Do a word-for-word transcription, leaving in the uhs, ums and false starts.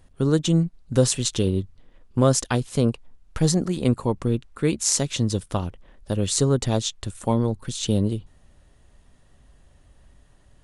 Religion, thus restated, must, I think, presently incorporate great sections of thought that are still attached to formal Christianity.